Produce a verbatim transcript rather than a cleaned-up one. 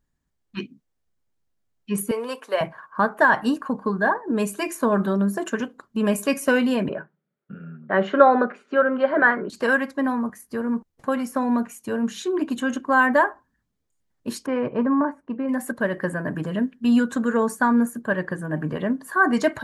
Kesinlikle. Hatta ilkokulda meslek sorduğunuzda çocuk bir meslek söyleyemiyor. Hımm. Yani şunu olmak istiyorum diye hemen işte öğretmen olmak istiyorum, polis olmak istiyorum. Şimdiki çocuklarda işte Elon Musk gibi nasıl para kazanabilirim? Bir YouTuber olsam nasıl para kazanabilirim? Sadece